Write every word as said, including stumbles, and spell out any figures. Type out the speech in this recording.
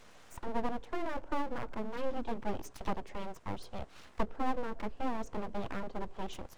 So we're going to turn our probe marker ninety degrees to get a transverse view. The probe marker here is going to be onto the patient's